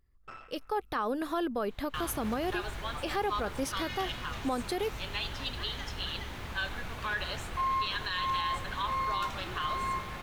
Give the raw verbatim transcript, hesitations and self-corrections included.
ଏକ town hall ବୈଠକ ସମୟରେ ଏହାର ପ୍ରତିଷ୍ଠାତା ମଞ୍ଚରେ